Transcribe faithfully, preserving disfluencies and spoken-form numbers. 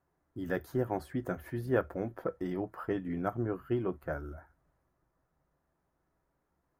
Il acquiert ensuite un fusil à pompe et auprès d'une armurerie locale.